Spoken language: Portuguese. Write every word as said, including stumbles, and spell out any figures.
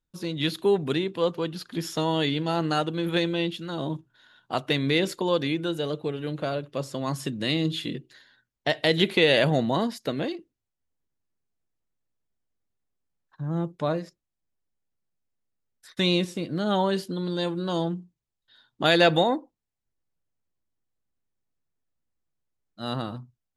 assim, descobri pela tua descrição aí, mas nada me vem em mente, não. Ela tem meias coloridas, ela cura de um cara que passou um acidente. É, é de quê? É romance também? Rapaz. Sim, sim. Não, esse não me lembro, não. Mas ele é bom? Aham.